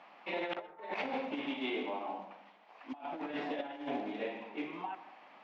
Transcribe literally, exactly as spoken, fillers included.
Tutti ridevano, ma pure se era inutile. E mai